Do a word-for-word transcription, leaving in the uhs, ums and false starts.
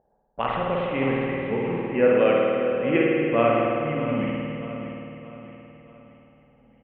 পাশাপাশি এনেছে নতুন ইয়ারবাড রিয়েলমি বাডস ইউ দুই।